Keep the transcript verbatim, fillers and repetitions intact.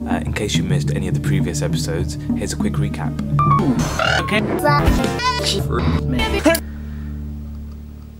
Uh, in case you missed any of the previous episodes, here's a quick recap. Okay.